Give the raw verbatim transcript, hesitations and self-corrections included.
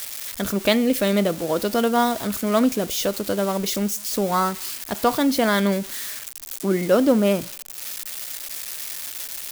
אנחנו כן לפעמים מדברות אותו דבר, אנחנו לא מתלבשות אותו דבר בשום צורה. התוכן שלנו הוא לא דומה.